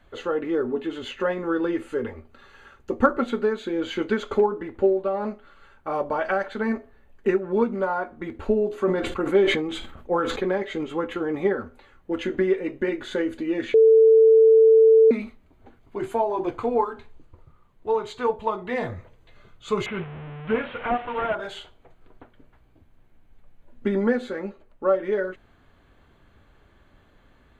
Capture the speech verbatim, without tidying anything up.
this right here, which is a strain relief fitting. The purpose of this is, should this cord be pulled on uh, by accident, it would not be pulled from its provisions or its connections, which are in here, which would be a big safety issue. If we follow the cord, well, it's still plugged in. So should this apparatus be missing right here,